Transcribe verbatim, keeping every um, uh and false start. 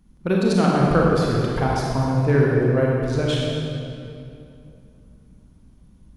But it is not my purpose here to pass upon the theory of the right of possession.